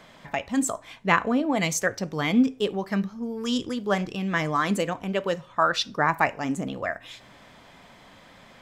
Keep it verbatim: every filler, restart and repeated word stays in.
graphite pencil. That way, when I start to blend, it will completely blend in my lines. I don't end up with harsh graphite lines anywhere.